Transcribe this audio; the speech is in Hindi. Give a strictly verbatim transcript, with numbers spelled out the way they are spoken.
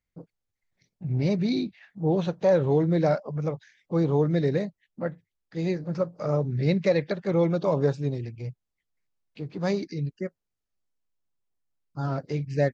मे भी वो हो सकता है रोल में ला, मतलब कोई रोल में ले ले, बट कहीं मतलब मेन कैरेक्टर के रोल में तो ऑब्वियसली नहीं लेंगे, क्योंकि भाई इनके, हाँ एग्जैक्टली